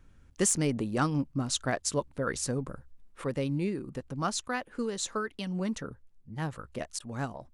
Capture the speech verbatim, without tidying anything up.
This made the young muskrats look very sober, for they knew that the muskrat who is hurt in winter never gets well.